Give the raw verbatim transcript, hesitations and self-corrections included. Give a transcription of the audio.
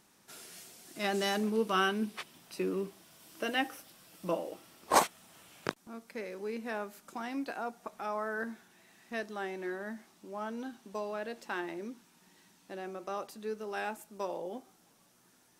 and then move on to the next bow. Okay, we have climbed up our headliner one bow at a time, and I'm about to do the last bow.